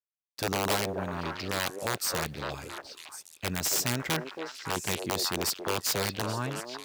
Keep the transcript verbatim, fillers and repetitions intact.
to the light when you draw outside the light. In the center, like you see this outside the line,